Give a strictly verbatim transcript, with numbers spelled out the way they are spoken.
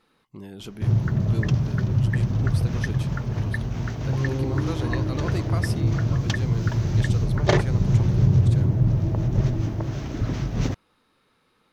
żeby był, żebyś mógł z tego żyć po prostu. Tak, takie mam wrażenie, ale o tej pasji będziemy jeszcze rozmawiać. Ja na początku chciałem